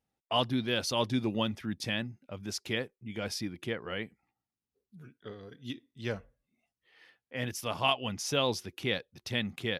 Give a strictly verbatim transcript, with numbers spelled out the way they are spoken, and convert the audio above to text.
I'll do this. I'll do the one through ten of this kit. You guys see the kit, right? Uh, y- yeah. And it's the Hot One sells the kit, the ten kit.